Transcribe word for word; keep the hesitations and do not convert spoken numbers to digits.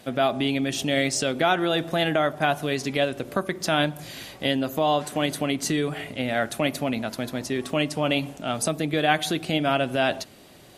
about being a missionary. So God really planted our pathways together at the perfect time in the fall of twenty twenty-two, or twenty twenty, not twenty twenty-two, twenty twenty. Um, something good actually came out of that.